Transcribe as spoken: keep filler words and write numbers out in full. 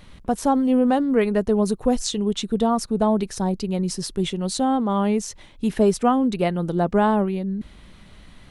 but suddenly remembering that there was a question which he could ask without exciting any suspicion or surmise, he faced round again on the librarian.